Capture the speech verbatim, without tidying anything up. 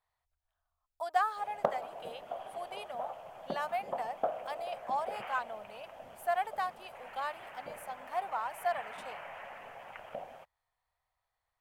ઉદાહરણ તરીકે, ફુદીનો, લવેન્ડર અને ઓરેગાનોને સરળતાથી ઉગાડી અને સંઘરવા સરળ છે.